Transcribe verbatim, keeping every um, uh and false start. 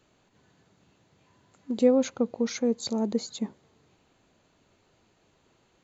девушка кушает сладости